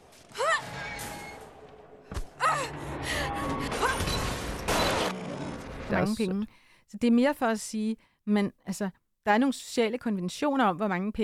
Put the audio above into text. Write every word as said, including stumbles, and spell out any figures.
Mange penge. Så det er mere for at sige, men altså, der er nogle sociale konventioner om, hvor mange penge